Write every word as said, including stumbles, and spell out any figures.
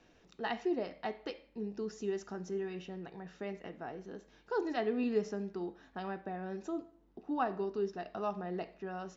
like I feel that I take into serious consideration like my friends' advices cause these I don't really listen to like my parents so who I go to is like a lot of my lecturers